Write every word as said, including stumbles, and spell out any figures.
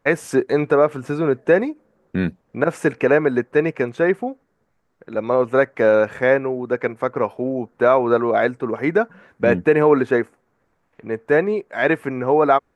تحس انت بقى في السيزون التاني امم. نفس الكلام اللي التاني كان شايفه. لما انا قلت لك آه، خانه، وده كان فاكر اخوه وبتاع، وده له عيلته الوحيده. بقى امم. التاني هو اللي شايفه ان التاني عرف ان هو اللي عمل